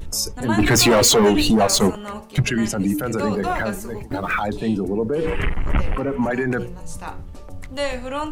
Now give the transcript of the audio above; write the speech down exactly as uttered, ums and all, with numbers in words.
and because he also he also contributes on defense, I think they can kind of, they can kind of hide things a little bit, but it might end up